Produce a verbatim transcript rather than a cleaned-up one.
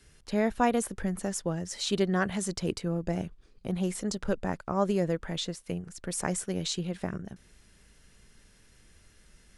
Terrified as the princess was, she did not hesitate to obey, and hastened to put back all the other precious things precisely as she had found them.